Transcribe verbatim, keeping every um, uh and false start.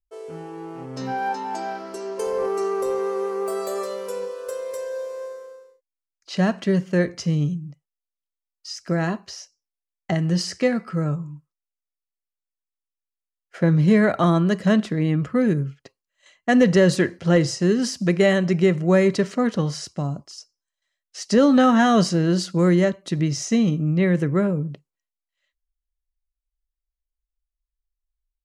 Chapter thirteen. Scraps and the Scarecrow. From here on the country improved, and the desert places began to give way to fertile spots. Still no houses were yet to be seen near the road.